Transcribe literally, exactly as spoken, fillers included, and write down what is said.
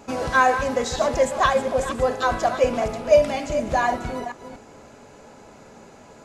You are in the shortest time possible after payment. Payment is done through